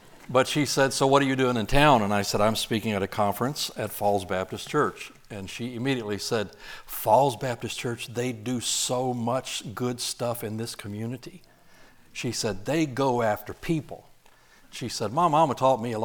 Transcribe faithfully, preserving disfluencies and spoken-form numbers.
But she said, so what are you doing in town? And I said, I'm speaking at a conference at Falls Baptist Church. And she immediately said, Falls Baptist Church, they do so much good stuff in this community. She said, they go after people. She said, my mama taught me a lot.